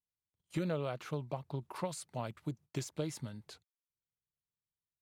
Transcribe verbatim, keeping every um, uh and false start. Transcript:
Unilateral buccal crossbite with displacement.